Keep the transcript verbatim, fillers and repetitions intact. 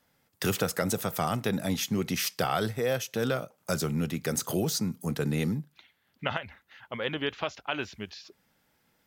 Trifft das ganze Verfahren denn eigentlich nur die Stahlhersteller, also nur die ganz großen Unternehmen? Nein, am Ende wird fast alles mit